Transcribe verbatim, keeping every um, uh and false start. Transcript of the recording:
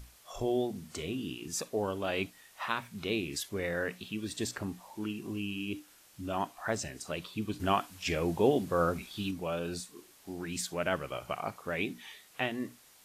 whole days or like half days where he was just completely not present. Like, he was not Joe Goldberg, he was Reese whatever the fuck, right? And